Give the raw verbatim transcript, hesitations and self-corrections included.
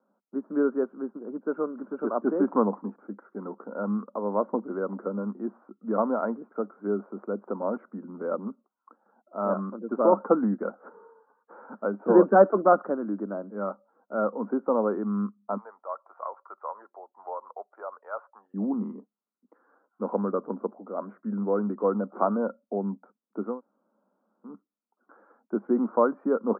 Wissen wir das jetzt? Wissen, gibt's ja schon, gibt's ja schon das, Updates? Das wissen wir noch nicht fix genug. Ähm, aber was wir bewerben können ist, wir haben ja eigentlich gesagt, dass wir das das letzte Mal spielen werden. Ähm, ja, das, das war auch keine Lüge. Also, zu dem Zeitpunkt war es keine Lüge, nein. Ja, äh, uns ist dann aber eben an dem Tag des Auftritts angeboten worden, ob wir am ersten Juni noch einmal das unser Programm spielen wollen, die Goldene Pfanne. Und das, deswegen, falls ihr noch